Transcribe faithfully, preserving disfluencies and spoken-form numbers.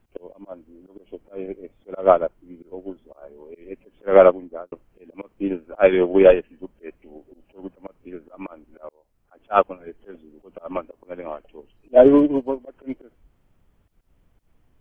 amanzi lokhu esitholakala sibili okuzwayo ethelakala kunjalo lama-bills ayobuya esizubhedu ukuthi ama-bills amanzi lawo atshaya khona phezulu kodwa amanzi afanele ngawatholi yayo baqiniseka